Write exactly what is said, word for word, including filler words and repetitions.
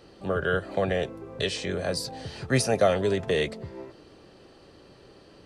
murder hornet issue has recently gotten really big.